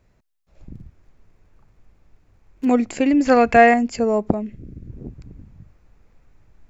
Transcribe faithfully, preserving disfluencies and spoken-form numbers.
мультфильм золотая антилопа